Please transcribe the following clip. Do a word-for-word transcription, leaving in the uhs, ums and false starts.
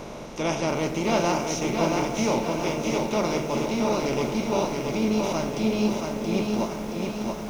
Tras la retirada, se convirtió en director deportivo del equipo Vini Fantini Nippo.